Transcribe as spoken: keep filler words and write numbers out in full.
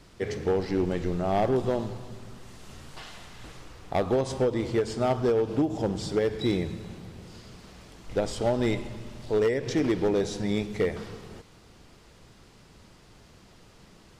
riječ Božju među narodom, a Gospod ih je snabdeo Duhom Svetim, da su oni lečili bolesnike.